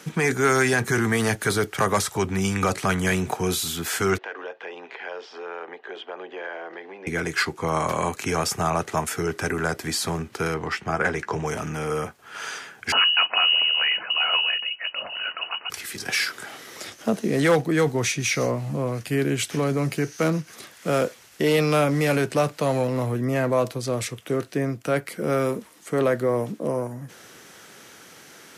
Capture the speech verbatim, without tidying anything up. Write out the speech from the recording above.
Még uh, ilyen körülmények között ragaszkodni ingatlanjainkhoz, földterületeinkhez, uh, miközben ugye még mindig elég sok a, a kihasználatlan földterület, viszont uh, most már elég komolyan uh, kifizessük. Hát igen, jog, jogos is a, a kérés tulajdonképpen. Én mielőtt láttam volna, hogy milyen változások történtek, főleg a, a